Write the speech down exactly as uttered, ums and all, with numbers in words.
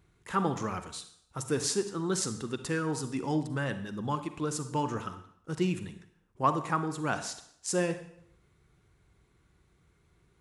camel drivers, as they sit and listen to the tales of the old men in the marketplace of Bodrahan at evening, while the camels rest, say,